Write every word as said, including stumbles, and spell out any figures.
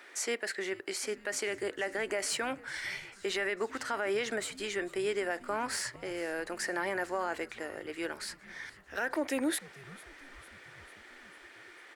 C'est parce que j'ai essayé de passer l'agrégation et j'avais beaucoup travaillé. Je me suis dit, je vais me payer des vacances et euh, donc ça n'a rien à voir avec le, les violences. Racontez-nous.